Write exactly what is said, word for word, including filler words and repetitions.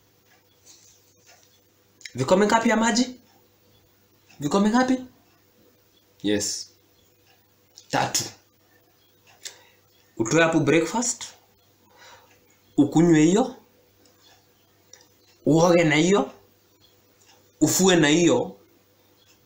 Vikombe ngapi ya maji? Vikombe ngapi? Yes. Tatu. Utoe hapo breakfast. Ukunywe hiyo. Uoge na hiyo. Ufue na hiyo.